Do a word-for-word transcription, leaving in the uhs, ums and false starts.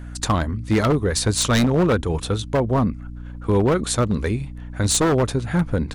time the ogress had slain all her daughters but one, who awoke suddenly and saw what had happened.